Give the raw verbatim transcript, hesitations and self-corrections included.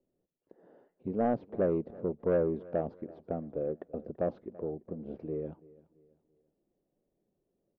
He last played for Bros Baskets Bamberg of the Basketball Bundesliga.